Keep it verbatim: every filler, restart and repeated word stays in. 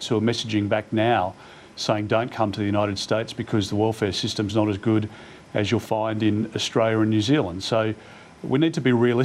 who are messaging back now saying don't come to the United States because the welfare system's not as good as you'll find in Australia and New Zealand. So we need to be realistic.